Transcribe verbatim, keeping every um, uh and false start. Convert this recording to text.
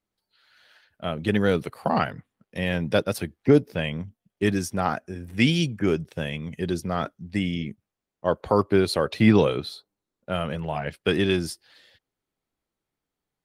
uh, getting rid of the crime. And that that's a good thing. It is not the good thing. It is not the our purpose, our telos um, in life, but it is